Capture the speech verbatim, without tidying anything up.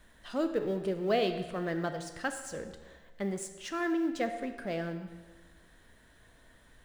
Hope it won't give way before my mother's custard and this charming Geoffrey crayon.